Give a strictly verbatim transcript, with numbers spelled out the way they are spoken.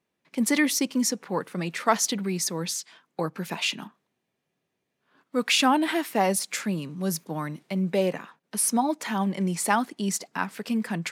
consider seeking support from a trusted resource or professional. Rukhsana Hafez Treem was born in Beira, a small town in the southeast African country